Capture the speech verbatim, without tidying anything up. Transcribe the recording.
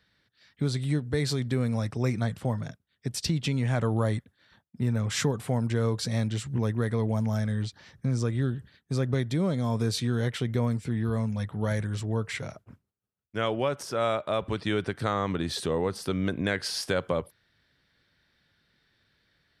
He was like, you're basically doing like late night format. It's teaching you how to write, you know, short form jokes and just like regular one liners. And he's like, you're, he's like, by doing all this, you're actually going through your own like writer's workshop. Now, what's uh, up with you at the Comedy Store? What's the next step up?